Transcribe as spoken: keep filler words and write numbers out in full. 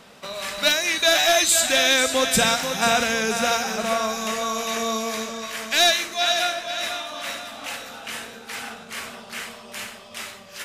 بین عشق مطهر زهرا